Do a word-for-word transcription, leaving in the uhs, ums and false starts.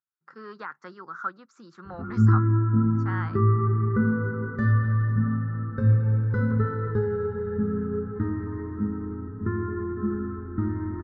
คืออยากจะอยู่กับเขา ยีบสี่ ชั่วโมง ด้วยซ้ำ ใช่